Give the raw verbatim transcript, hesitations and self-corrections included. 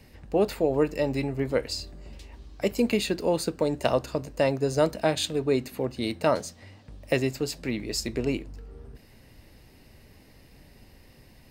both forward and in reverse. I think I should also point out how the tank does not actually weigh forty-eight tons, as it was previously believed.